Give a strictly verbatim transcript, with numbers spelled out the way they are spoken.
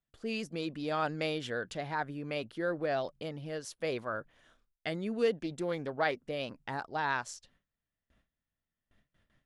please me beyond measure to have you make your will in his favor, and you would be doing the right thing at last.